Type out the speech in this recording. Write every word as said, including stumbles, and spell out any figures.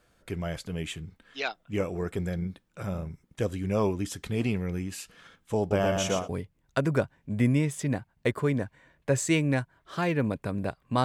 in my estimation. Yeah. The artwork, and then um, Devil You Know, at least the Canadian release, full band shot. Aduga Dinesh sina aikoina tasengna haira matamda